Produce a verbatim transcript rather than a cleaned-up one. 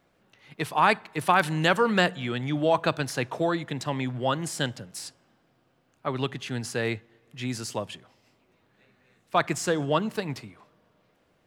If, I, if I've never met you and you walk up and say, Corey, you can tell me one sentence, I would look at you and say, Jesus loves you. If I could say one thing to you,